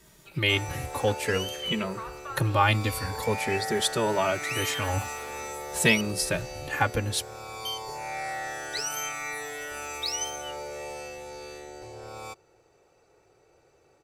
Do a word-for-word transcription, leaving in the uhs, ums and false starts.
made culture, you know, combined different cultures, there's still a lot of traditional things that happen to